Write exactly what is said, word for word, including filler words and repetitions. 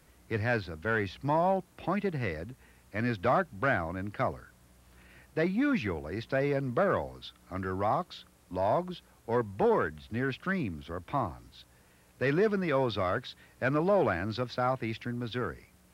It has a very small, pointed head and is dark brown in color. They usually stay in burrows under rocks, logs, or boards near streams or ponds. They live in the Ozarks and the lowlands of southeastern Missouri.